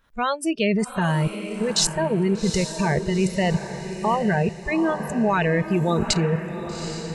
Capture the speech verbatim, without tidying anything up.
Franzi gave a sigh, which so went to Dick's heart that he said, "All right, bring on some water if you want to."